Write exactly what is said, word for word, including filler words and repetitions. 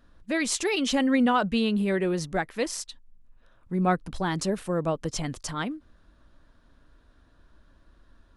"Very strange Henry not being here to his breakfast," remarked the planter for about the tenth time.